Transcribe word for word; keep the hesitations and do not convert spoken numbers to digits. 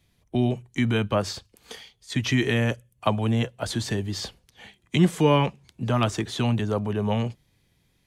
ou Uber Pass si tu es abonné à ce service. Une fois dans la section des abonnements,